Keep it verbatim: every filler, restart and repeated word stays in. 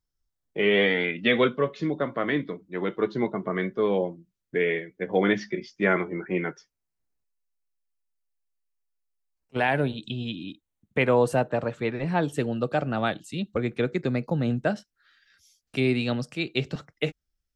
Eh, llegó el próximo campamento, llegó el próximo campamento de, de jóvenes cristianos, imagínate. Claro, y, y- pero, o sea, te refieres al segundo carnaval, ¿sí? Porque creo que tú me comentas que digamos que estos,